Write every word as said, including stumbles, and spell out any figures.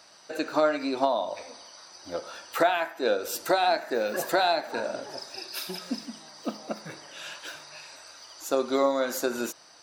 at the Carnegie Hall. You know, practice, practice, practice. So Guru Maharaj says this